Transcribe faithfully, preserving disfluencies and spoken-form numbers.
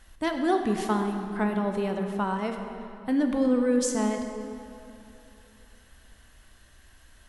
"That will be fine," cried all the other five, and the Boolooroo said,